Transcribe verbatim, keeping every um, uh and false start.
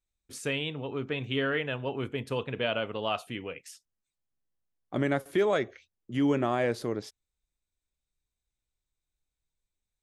seen, what we've been hearing, and what we've been talking about over the last few weeks? I mean, I feel like you and I are sort of